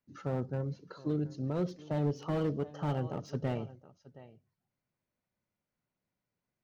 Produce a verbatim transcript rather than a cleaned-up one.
programs includes the most famous Hollywood talent of the day.